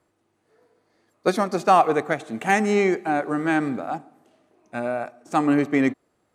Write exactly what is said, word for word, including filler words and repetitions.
I just want to start with a question. Can you uh, remember uh, someone who's been a